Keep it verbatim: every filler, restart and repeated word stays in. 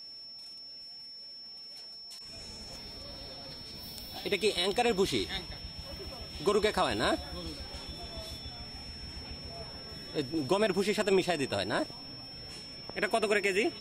এটা কি অ্যাঙ্কারের ভুসি? গরুকে খাওয়ায় না? গমের ভুসির সাথে মিশাই দিতে হয় না? এটা কত করে কেজি?